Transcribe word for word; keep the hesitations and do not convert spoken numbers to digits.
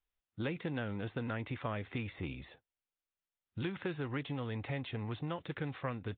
later known as the ninety-five Theses. Luther's original intention was not to confront the